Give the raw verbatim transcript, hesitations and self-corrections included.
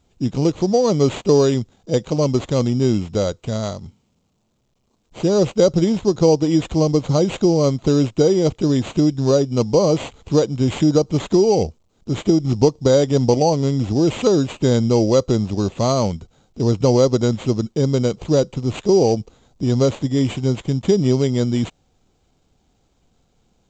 You can look for more on this story at Columbus County News dot com. Sheriff's deputies were called to East Columbus High School on Thursday after a student riding a bus threatened to shoot up the school. The student's book bag and belongings were searched and no weapons were found. There was no evidence of an imminent threat to the school. The investigation is continuing and the